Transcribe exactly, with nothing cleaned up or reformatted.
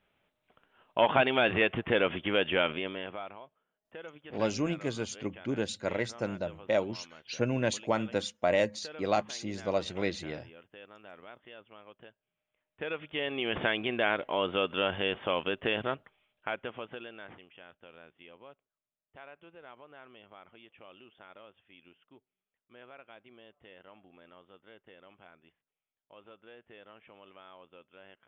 Les úniques estructures que resten dempeus són unes quantes parets i l'absis de l'església. ترافیک نیمه سنگین در آزادراه ثابت تهران، خط فاصله نسیم شهر تا رضی‌آباد، تردد روان در محورهای چالو، سراز، فیروزکو، محور قدیم تهران، بومن، آزادراه تهران، پردیس، آزادراه تهران شمال و آزادراه